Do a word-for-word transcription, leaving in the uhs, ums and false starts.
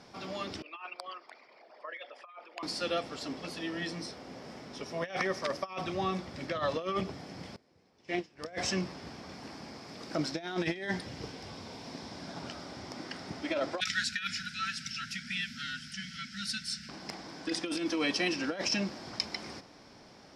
to one to a nine to one. Already got the five to one set up for simplicity reasons. So for what we have here for a five to one, we've got our load. Change the direction. Comes down to here. We got our progress capture device, which is our two P M uh, two uh, presets. This goes into a change of direction.